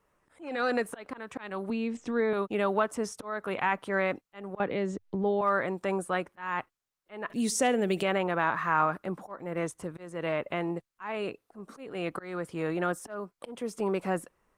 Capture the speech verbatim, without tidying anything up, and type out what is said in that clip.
You know, and it's like kind of trying to weave through, you know, what's historically accurate and what is lore and things like that. And you said in the beginning about how important it is to visit it. And I completely agree with you. You know, it's so interesting because